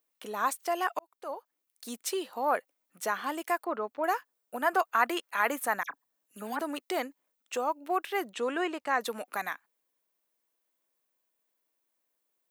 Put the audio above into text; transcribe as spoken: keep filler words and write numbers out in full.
ᱠᱞᱟᱥ ᱪᱟᱞᱟᱜ ᱚᱠᱛᱚ ᱠᱤᱪᱷᱤ ᱦᱚᱲ ᱡᱟᱦᱟᱸ ᱞᱮᱠᱟ ᱠᱚ ᱨᱚᱯᱚᱲᱟ ᱚᱱᱟ ᱫᱚ ᱟᱹᱰᱤ ᱟᱹᱲᱤᱥᱟᱱᱟᱜ ᱾ ᱱᱚᱶᱟ ᱫᱚ ᱢᱤᱫᱴᱟᱝ ᱪᱚᱠᱵᱳᱨᱰ ᱨᱮ ᱡᱳᱞᱳᱭ ᱞᱮᱠᱟ ᱟᱸᱡᱚᱢᱚᱜ ᱠᱟᱱᱟ ᱾